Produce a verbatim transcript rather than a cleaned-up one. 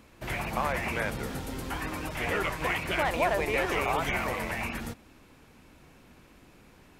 Aye, Commander. There's plenty of windows.